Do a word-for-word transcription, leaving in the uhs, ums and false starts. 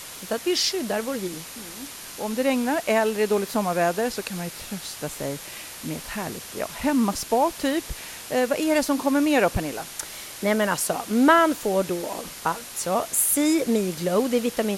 Att vi skyddar vår hy. Mm. Om det regnar eller är dåligt sommarväder så kan man ju trösta sig med ett härligt ja, hemmaspa typ. Eh, vad är det som kommer mer då, Pernilla? Nej men alltså, man får då alltså C-Me Glow, det är vitamin